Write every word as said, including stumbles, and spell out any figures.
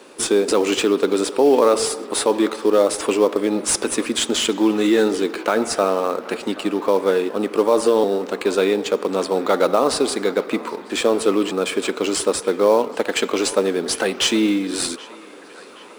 założycielu tego zespołu oraz osobie, która stworzyła pewien specyficzny, szczególny język tańca, techniki ruchowej. Oni prowadzą takie zajęcia pod nazwą Gaga Dancers i Gaga People. Tysiące ludzi na świecie korzysta z tego, tak jak się korzysta, nie wiem, z tai chi, z